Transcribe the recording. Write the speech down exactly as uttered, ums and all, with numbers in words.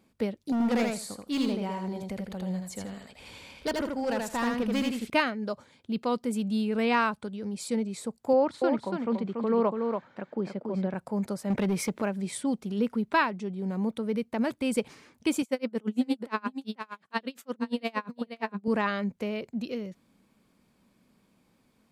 per ingresso illegale nel territorio nazionale. La Procura sta anche verificando l'ipotesi di reato di omissione di soccorso nei confronti di coloro, tra cui, secondo il racconto sempre dei sopravvissuti, l'equipaggio di una motovedetta maltese, che si sarebbero limitati a rifornire acqua e carburante di, eh,